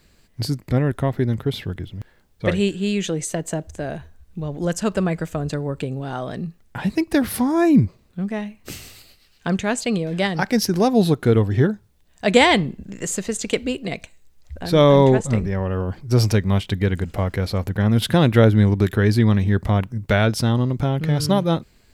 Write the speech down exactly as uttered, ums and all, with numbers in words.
This is better coffee than Christopher gives me. Sorry. But he, he usually sets up the, well, let's hope the microphones are working well. And I think they're fine. Okay. I'm trusting you again. I can see the levels look good over here. Again, the sophisticate beatnik. I'm, so, I'm oh, yeah, whatever. It doesn't take much to get a good podcast off the ground. This kind of drives me a little bit crazy when I hear pod, bad sound on a podcast. Mm. Not that